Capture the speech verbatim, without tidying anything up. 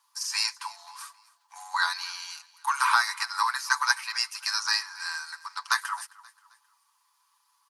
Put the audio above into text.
زيت و... ويعني كل حاجه كده، لو نفسي اكل اكل بيتي كده زي اللي كنا بناكله.